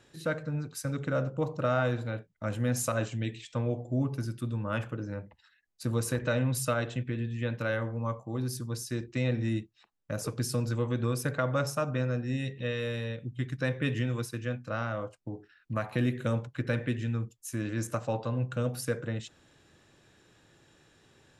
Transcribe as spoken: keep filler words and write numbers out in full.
já que está sendo criado por trás, né? As mensagens meio que estão ocultas e tudo mais, por exemplo. Se você está em um site impedido de entrar em alguma coisa, se você tem ali essa opção de desenvolvedor, você acaba sabendo ali é, o que está impedindo você de entrar, ó, tipo, naquele campo que está impedindo, se às vezes está faltando um campo, você preenche